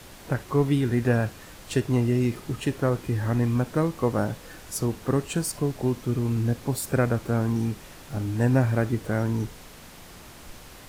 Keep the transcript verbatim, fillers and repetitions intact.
Takoví lidé, včetně jejich učitelky Hany Metelkové, jsou pro českou kulturu nepostradatelní a nenahraditelní.